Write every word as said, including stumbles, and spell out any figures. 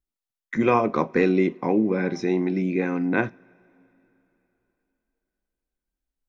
Külakapelli auväärseim liige on